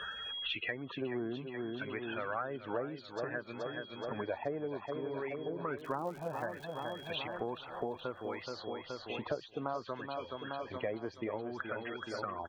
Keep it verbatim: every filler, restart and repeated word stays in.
She came into the room, and with her eyes raised to heaven, and with a halo of glory almost round her head, as she poured forth her voice, she touched the mouths on the top, and gave us the old hundredth psalm.